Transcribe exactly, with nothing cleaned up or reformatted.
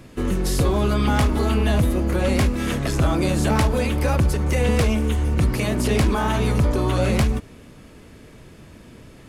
Soul of mine will never break. As long as I wake up today, you can't take my youth away.